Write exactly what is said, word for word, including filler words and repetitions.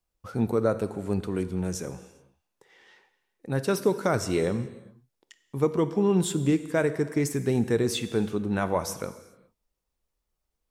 Încă o dată cuvântul lui Dumnezeu. În această ocazie vă propun un subiect care cred că este de interes și pentru dumneavoastră.